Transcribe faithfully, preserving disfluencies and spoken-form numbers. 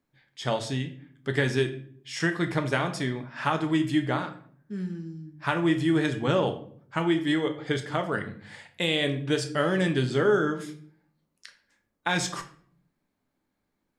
Chelsea, because it strictly comes down to how do we view God? Mm. How do we view his will? How do we view his covering? And this earn and deserve, as